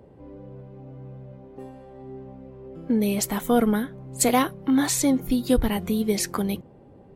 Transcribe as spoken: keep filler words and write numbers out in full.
De esta forma, será más sencillo para ti desconectar